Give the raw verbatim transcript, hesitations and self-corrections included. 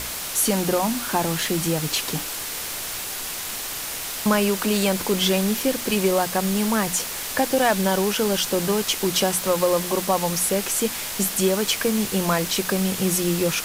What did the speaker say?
Синдром хорошей девочки. Мою клиентку Дженнифер привела ко мне мать, которая обнаружила, что дочь участвовала в групповом сексе с девочками и мальчиками из ее школы.